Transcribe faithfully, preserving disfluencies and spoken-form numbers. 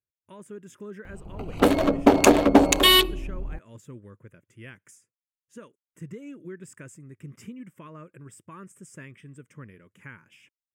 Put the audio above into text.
Also, a disclosure as always, the show, I also work with F T X. So, today we're discussing the continued fallout and response to sanctions of Tornado Cash.